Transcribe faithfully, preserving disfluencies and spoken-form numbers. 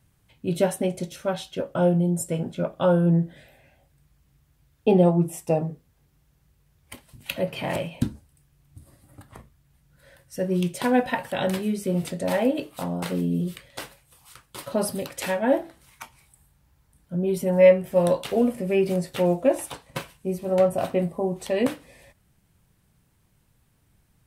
You just need to trust your own instinct, your own inner wisdom. Okay. So the tarot pack that I'm using today are the Cosmic Tarot. I'm using them for all of the readings for August. These were the ones that I've been pulled to.